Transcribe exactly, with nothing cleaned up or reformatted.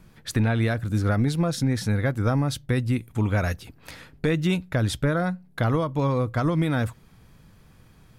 Στην άλλη άκρη της γραμμής μας είναι η συνεργάτηδά μας Πέγγι Βουλγαράκη. Πέγγι, καλησπέρα. Καλό, απο... Καλό μήνα.